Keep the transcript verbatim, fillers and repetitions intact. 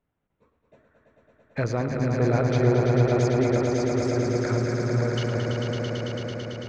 Er sang in der Bellagio in Las Vegas, was eine bekannte Neustadt.